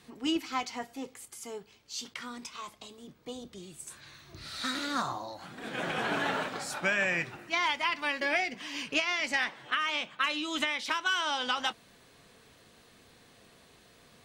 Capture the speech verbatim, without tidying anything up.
We've had her fixed so she can't have any babies. How? Spade. Yeah, that will do it. Yes, uh, I, I use a shovel on the...